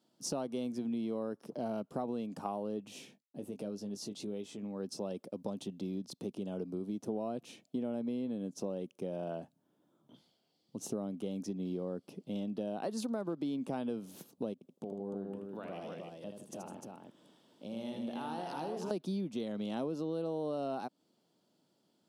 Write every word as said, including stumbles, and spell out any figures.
saw Gangs of New York uh, probably in college. I think I was in a situation where it's like a bunch of dudes picking out a movie to watch. You know what I mean? And it's like, uh, let's throw on Gangs of New York. And uh, I just remember being kind of like bored right, right, right, at, at the time. time. And I, I was like you, Jeremy. I was a little... Uh,